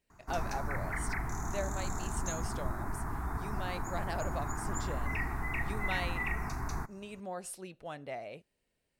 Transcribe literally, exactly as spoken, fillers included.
of Everest. There might be snowstorms. You might run out of oxygen. You might need more sleep one day.